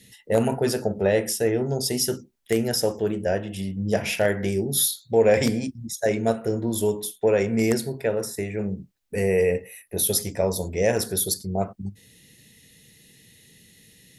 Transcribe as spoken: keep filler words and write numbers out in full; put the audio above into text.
É uma coisa complexa. Eu não sei se eu tenho essa autoridade de me achar Deus por aí e sair matando os outros por aí, mesmo que elas sejam é, pessoas que causam guerras, pessoas que matam.